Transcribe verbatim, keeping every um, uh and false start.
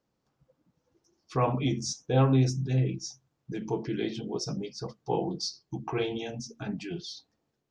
From its earliest days, the population was a mix of Poles, Ukrainians, and Jews.